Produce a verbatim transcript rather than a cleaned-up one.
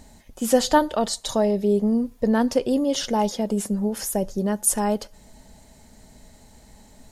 Dieser Standorttreue wegen benannte Emil Schleicher diesen Hof seit jener Zeit